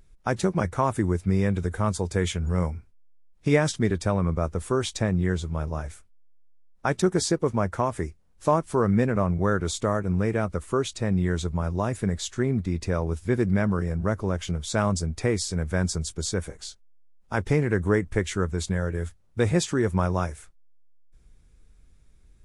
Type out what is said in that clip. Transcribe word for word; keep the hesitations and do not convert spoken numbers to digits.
I took my coffee with me into the consultation room. He asked me to tell him about the first ten years of my life. I took a sip of my coffee, thought for a minute on where to start, and laid out the first ten years of my life in extreme detail with vivid memory and recollection of sounds and tastes and events and specifics. I painted a great picture of this narrative, the history of my life.